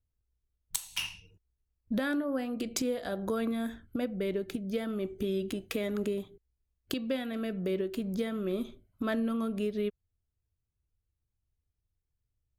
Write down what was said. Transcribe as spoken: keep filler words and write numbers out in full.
Dano weng gitye agonya me bedo ki jami piigi kengi ki bene me bedo ki jami ma nongo girib.